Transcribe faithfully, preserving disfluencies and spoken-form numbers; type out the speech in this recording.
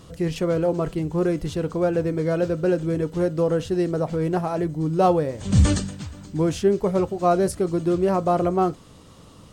Hirshabelle oo markii ku horeeyay shirkawaalada magaalada Beledweyne ku heed doorashadii madaxweynaha Ali Guudlaawe mooshin ku xil ku qaadayska gudoomiyaha baarlamaanka